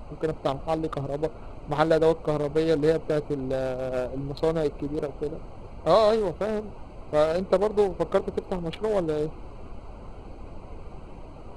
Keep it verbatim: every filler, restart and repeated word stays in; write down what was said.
وكده بتاع محل كهرباء، محل ادوات كهربية اللي هي بتاعت ال- المصانع الكبيرة وكده. اه ايوه فاهم. فانت برضو فكرت تفتح مشروع ولا ايه؟